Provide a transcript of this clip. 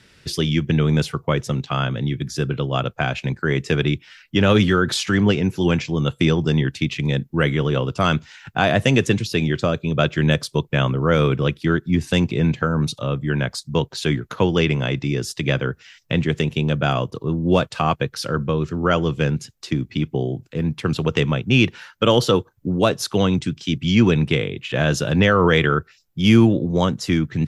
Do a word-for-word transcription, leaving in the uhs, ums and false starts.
Obviously, you've been doing this for quite some time and you've exhibited a lot of passion and creativity. You know, you're extremely influential in the field and you're teaching it regularly all the time. I, I think it's interesting. You're talking about your next book down the road. Like you're, you think in terms of your next book. So you're collating ideas together and you're thinking about what topics are both relevant to people in terms of what they might need, but also what's going to keep you engaged as a narrator. You want to con-